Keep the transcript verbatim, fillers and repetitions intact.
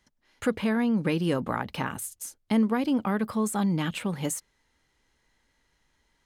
preparing radio broadcasts, and writing articles on natural history.